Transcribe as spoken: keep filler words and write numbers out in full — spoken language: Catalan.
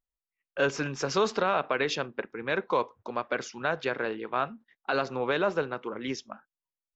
El sensesostre apareixen per primer cop com a personatge rellevant a les novel·les del naturalisme.